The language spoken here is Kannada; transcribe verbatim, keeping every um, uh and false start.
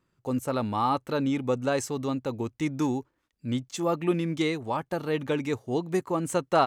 ಒಂದ್ಸಲ ಮಾತ್ರ ನೀರ್ ಬದ್ಲಾಯ್ಸೋದು ಅಂತ ಗೊತ್ತಿದ್ದೂ ನಿಜ್ವಾಗ್ಲೂ ನಿಮ್ಗೆ ವಾಟರ್ ರೈಡ್ಗಳ್ಗೆ ಹೋಗ್ಬೇಕು ಅನ್ಸತ್ತಾ?